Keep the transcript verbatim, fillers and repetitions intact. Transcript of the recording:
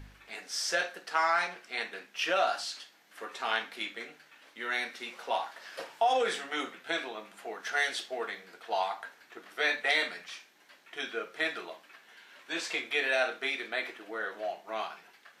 and set the time and adjust for timekeeping your antique clock. Always remove the pendulum before transporting the clock to prevent damage to the pendulum. This can get it out of beat and make it to where it won't run.